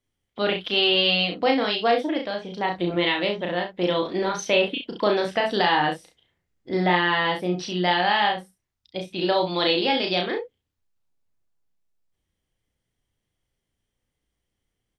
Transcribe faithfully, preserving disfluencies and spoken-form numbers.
Porque, bueno, igual sobre todo si es la primera vez, ¿verdad? Pero no sé si tú conozcas las, las enchiladas estilo Morelia, ¿le llaman?